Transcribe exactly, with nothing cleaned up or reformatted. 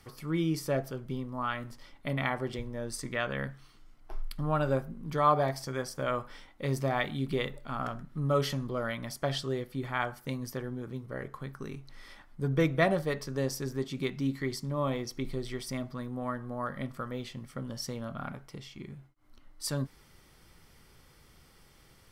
three sets of beam lines and averaging those together. One of the drawbacks to this, though, is that you get um, motion blurring, especially if you have things that are moving very quickly. The big benefit to this is that you get decreased noise because you're sampling more and more information from the same amount of tissue. So